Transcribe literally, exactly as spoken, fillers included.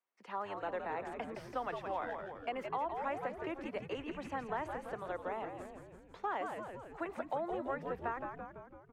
Italian leather bags, and so much more. And it's all priced at fifty to eighty percent less than similar brands. Plus, Quince only works with factories.